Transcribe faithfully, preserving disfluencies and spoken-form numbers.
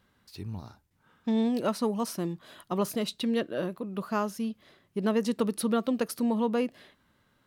s tímhle. Hmm, já souhlasím. A vlastně ještě mě jako dochází jedna věc, že to by, co by na tom textu mohlo být,